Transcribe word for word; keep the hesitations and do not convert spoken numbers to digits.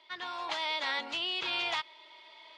I know when I need it.